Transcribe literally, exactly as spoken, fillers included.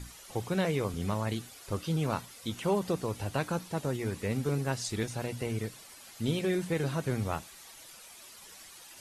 国内を見回り、時には異教徒と戦ったという伝聞が記されている。ニール・ウフェルハトゥンは、